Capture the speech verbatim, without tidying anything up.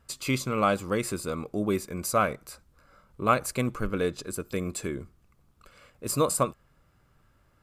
Institutionalized racism always in sight. Light skin privilege is a thing too. It's not something